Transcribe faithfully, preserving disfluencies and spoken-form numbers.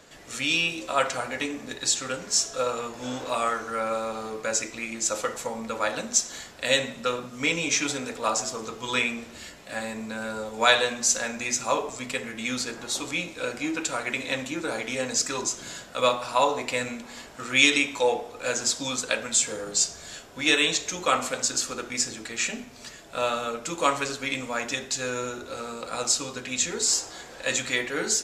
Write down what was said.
We are targeting the students uh, who are uh, basically suffered from the violence and the many issues in the classes of the bullying and uh, violence, and these how we can reduce it. So we uh, give the targeting and give the idea and skills about how they can really cope as a school's administrators. We arranged two conferences for the peace education. Uh, two conferences we invited uh, uh, also the teachers, educators,